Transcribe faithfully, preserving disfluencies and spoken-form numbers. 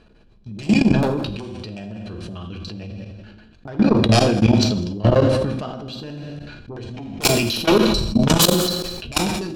Do you know what to get Dad for Father's Day? Are you a dad who wants some love for Father's Day? Where's everybody shirts, mugs,